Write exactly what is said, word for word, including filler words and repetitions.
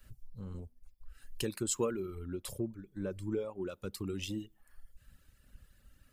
On, quel que soit le, le trouble, la douleur ou la pathologie,